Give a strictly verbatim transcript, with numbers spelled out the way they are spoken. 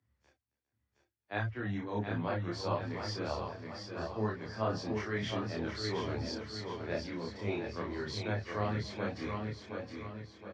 After you open Microsoft Excel, record the concentration and absorbance that you obtain from your Spectronic twenty.